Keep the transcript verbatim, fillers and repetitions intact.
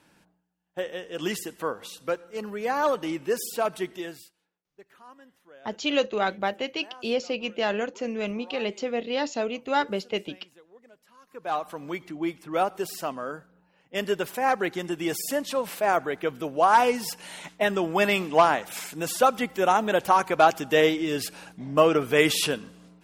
At least at first. But in reality, this subject is the common thread. Atxilotuak batetik ihes egitea lortzen duen Mikel Etxeberria zauritua bestetik. We're going to talk about from week to week throughout this summer into the fabric, into the essential fabric of the wise and the winning life. And the subject that I'm going to talk about today is motivation.